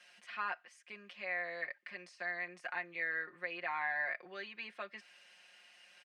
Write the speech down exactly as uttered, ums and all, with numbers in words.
top skincare concerns on your radar, will you be focused